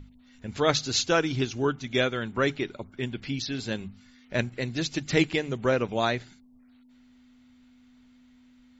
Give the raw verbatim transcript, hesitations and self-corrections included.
And for us to study His Word together and break it up into pieces and, and, and just to take in the bread of life.